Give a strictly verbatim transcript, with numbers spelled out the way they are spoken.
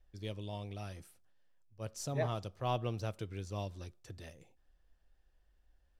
because we have a long life. But somehow yeah. the problems have to be resolved like today.